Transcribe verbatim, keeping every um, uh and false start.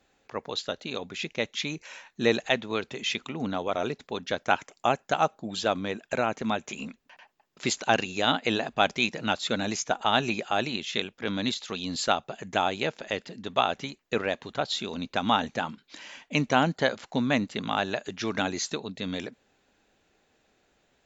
proposta tiegħu biex ikeċċi lil Edward Scicluna wara li tpoġġa taħt qatt ta' akkuża mill-Qrati Maltin. Fi stqarrija, il-Partit Nazzjonalista qal li għaliex il-Prim Ministru jinsab dgħajjef qed dibati r-reputazzjoni ta' Malta. Intant f'kummenti mal-ġurnalisti quddiem il-